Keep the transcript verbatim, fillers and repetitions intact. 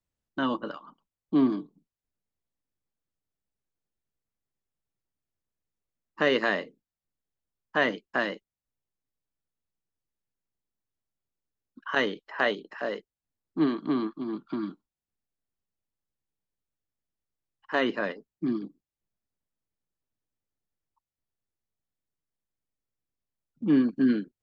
なるほど。うん。はいはい。はい、はい。はい、はい、はい。うん、うん、うん、うん。はい、はい。うん、うん、うん。